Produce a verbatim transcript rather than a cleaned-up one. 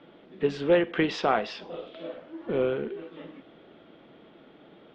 is very precise. Uh,